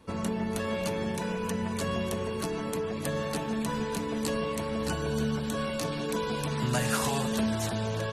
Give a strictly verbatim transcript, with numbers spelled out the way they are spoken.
Mày khôn